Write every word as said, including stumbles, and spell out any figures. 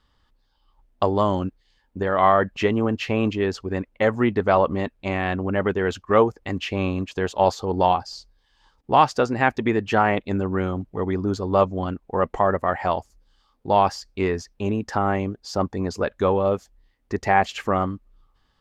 alone. There are genuine changes within every development, and whenever there is growth and change, there's also loss. Loss doesn't have to be the giant in the room where we lose a loved one or a part of our health. Loss is any time something is let go of, detached from,